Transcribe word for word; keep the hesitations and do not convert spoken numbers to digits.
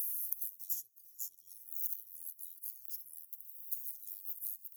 In the supposedly vulnerable age group, I live in